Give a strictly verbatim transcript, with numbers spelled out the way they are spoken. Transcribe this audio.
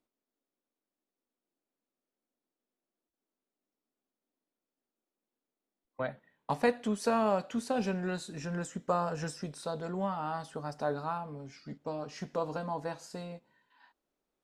Ouais. En fait, tout ça, tout ça, je ne le, je ne le suis pas. Je suis de ça de loin, hein, sur Instagram. Je suis pas, je suis pas vraiment versé.